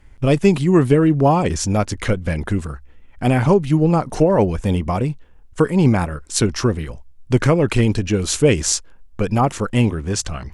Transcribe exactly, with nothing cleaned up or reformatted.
But I think you were very wise not to cut Vancouver, and I hope you will not quarrel with anybody for any matter so trivial. The color came to Joe's face, but not for anger this time.